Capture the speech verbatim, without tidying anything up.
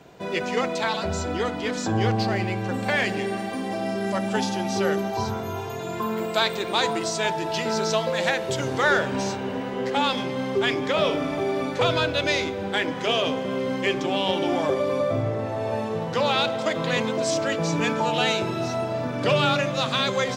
If your talents and your gifts and your training prepare you for Christian service. In fact, it might be said that Jesus only had two verbs. Come and go. Come unto me and go into all the world. Go out quickly into the streets and into the lanes. Go out into the highways